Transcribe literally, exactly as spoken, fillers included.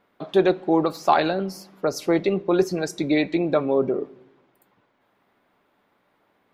adopted a code of silence, frustrating police investigating the murder.